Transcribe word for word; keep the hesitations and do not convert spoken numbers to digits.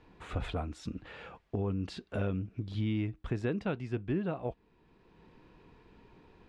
verpflanzen. Und ähm, je präsenter diese Bilder auch